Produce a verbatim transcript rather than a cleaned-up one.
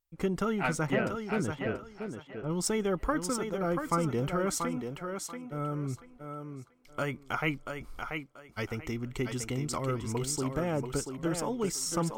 You couldn't tell you because I hadn't tell you finished it. I will say there are parts of it that I find interesting. Interesting. Um, um, I, I, I, I, I think David Cage's games are mostly bad, but there's always something